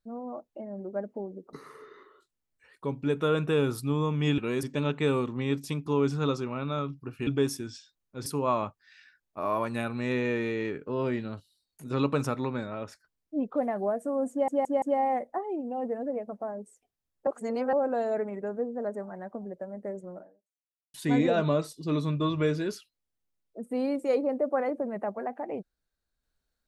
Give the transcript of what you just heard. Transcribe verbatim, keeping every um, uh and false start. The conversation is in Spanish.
No en un lugar público. Completamente desnudo mil veces. Si tenga que dormir cinco veces a la semana, prefiero mil veces. Eso a, a bañarme hoy, no. Solo pensarlo me da asco. Y con agua sucia, sucia, sucia. Ay, no, yo no sería capaz. Tiene lo de dormir dos veces a la semana completamente desnuda. Sí, Más bien, además, solo son dos veces. Sí, sí hay gente por ahí, pues me tapo la cara y